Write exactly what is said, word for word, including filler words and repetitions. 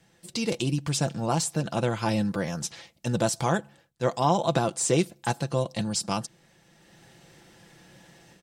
fifty to eighty percent less than other high-end brands. And the best part? They're all about safe, ethical, and responsible.